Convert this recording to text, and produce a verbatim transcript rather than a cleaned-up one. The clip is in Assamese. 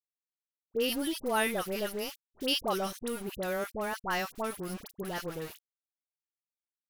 এইবুলি কোৱাৰ লগে লগে সেই কলহটোৰ ভিতৰৰ পৰা পায়সৰ গোন্ধ ওলাবলৈ